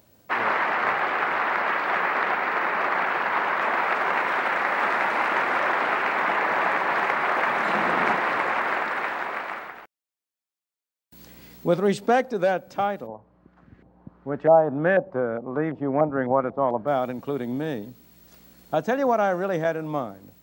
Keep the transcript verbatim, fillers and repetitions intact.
With respect to that title, which I admit uh, leaves you wondering what it's all about, including me, I'll tell you what I really had in mind.